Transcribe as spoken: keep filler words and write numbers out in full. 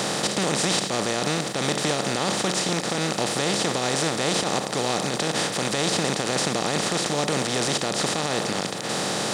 und sichtbar werden, damit wir nachvollziehen können, auf welche Weise welcher Abgeordnete von welchen Interessen beeinflusst wurde und wie er sich dazu verhalten hat.